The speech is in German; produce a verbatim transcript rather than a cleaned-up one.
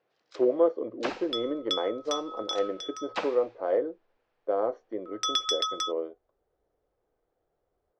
Thomas und Ute nehmen gemeinsam an einem Fitnessprogramm teil, das den Rücken stärken soll.